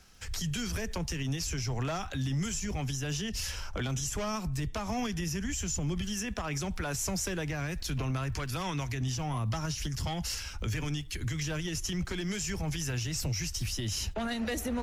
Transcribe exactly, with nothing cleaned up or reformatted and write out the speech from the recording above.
qui devrait entériner ce jour-là les mesures envisagées. Lundi soir, des parents et des élus se sont mobilisés, par exemple à Sancey-la-Garrette dans le Marais Poitevin, en organisant un barrage filtrant. Véronique Guggiari estime que les mesures envisagées sont justifiées. On a une baisse démographique